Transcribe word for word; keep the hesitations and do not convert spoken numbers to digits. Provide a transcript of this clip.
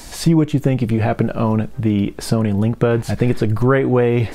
See what you think if you happen to own the Sony LinkBuds. I think it's a great way